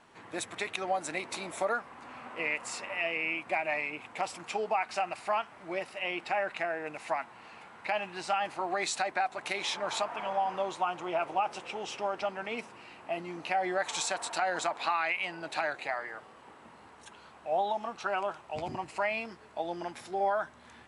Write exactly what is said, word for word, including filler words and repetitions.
This particular one's an eighteen footer. It's a, got a custom toolbox on the front with a tire carrier in the front. Kind of designed for a race type application or something along those lines, where you have lots of tool storage underneath and you can carry your extra sets of tires up high in the tire carrier. All aluminum trailer, aluminum frame, aluminum floor.